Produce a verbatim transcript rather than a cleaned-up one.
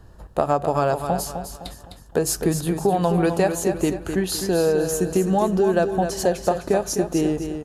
par rapport à la France. Parce que du coup en Angleterre c'était plus, euh, c'était moins de l'apprentissage par cœur, c'était